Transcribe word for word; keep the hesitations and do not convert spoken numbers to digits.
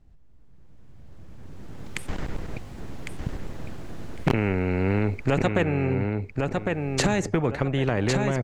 อืมแล้วถ้าเป็นแล้วถ้าเป็นใช่สปิลเบิร์กทำดีหลายเรื่องมาก